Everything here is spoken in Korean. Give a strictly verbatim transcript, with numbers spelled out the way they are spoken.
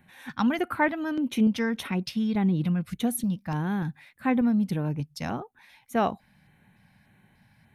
아무래도 cardamom, ginger, chai tea라는 이름을 붙였으니까 cardamom이 들어가겠죠. 그래서